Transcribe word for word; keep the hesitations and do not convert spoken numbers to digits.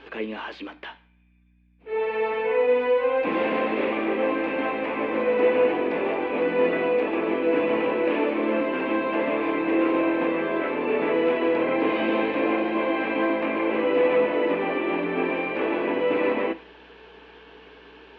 戦いが始まった。